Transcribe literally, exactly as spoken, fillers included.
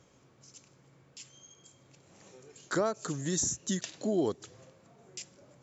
как ввести код